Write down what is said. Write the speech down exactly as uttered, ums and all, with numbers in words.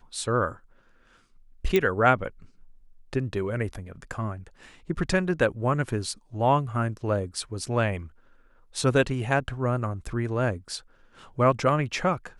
Sir, Peter Rabbit didn't do anything of the kind. He pretended that one of his long hind legs was lame, so that he had to run on three legs, while Johnny Chuck